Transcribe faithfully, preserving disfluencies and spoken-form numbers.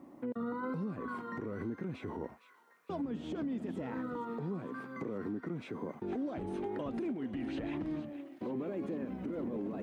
Лайф прагне кращого. Щомісяця. Лайф прагне кращого. Лайф. Отримуй більше. Обирайте Travel Life.